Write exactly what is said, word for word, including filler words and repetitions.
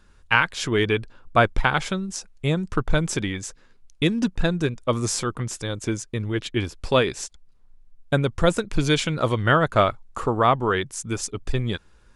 actuated by passions and propensities independent of the circumstances in which it is placed. And the present position of America corroborates this opinion.